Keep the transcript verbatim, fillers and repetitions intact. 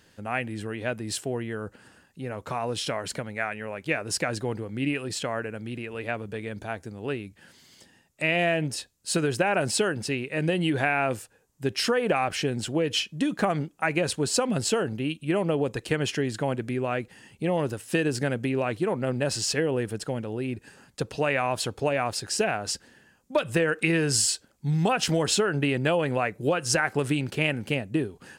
the nineties where you had these four-year, you know, college stars coming out and you're like, yeah, this guy's going to immediately start and immediately have a big impact in the league. And so there's that uncertainty. And then you have the trade options, which do come, I guess, with some uncertainty. You don't know what the chemistry is going to be like. You don't know what the fit is going to be like. You don't know necessarily if it's going to lead to playoffs or playoff success. But there is much more certainty in knowing like what Zach LaVine can and can't do.